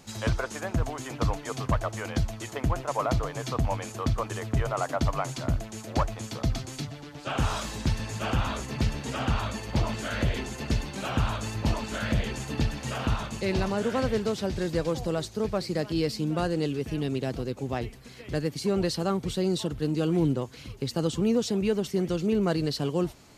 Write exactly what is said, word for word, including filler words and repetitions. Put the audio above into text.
El presidente Bush interrumpió sus vacaciones y se encuentra volando en estos momentos con dirección a la Casa Blanca, Washington. Saddam, Saddam, Saddam Hussein, Saddam Hussein, Saddam. En la madrugada del dos al tres de agosto, las tropas iraquíes invaden el vecino emirato de Kuwait. La decisión de Saddam Hussein sorprendió al mundo. Estados Unidos envió doscientos mil marines al Golfo